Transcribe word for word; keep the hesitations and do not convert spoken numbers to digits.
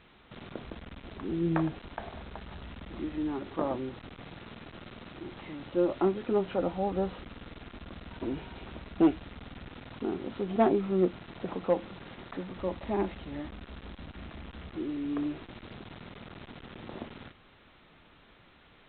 Mm, usually not a problem. Okay, so I'm just going to try to hold this. No, this is not usually a difficult, difficult task here. Mm.